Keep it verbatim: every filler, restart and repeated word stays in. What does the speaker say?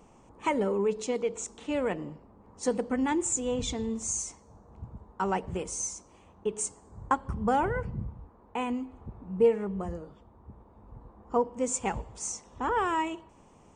Hello, Richard. It's Kiran. So the pronunciations are like this. It's Akbar and Birbal. Hope this helps. Bye.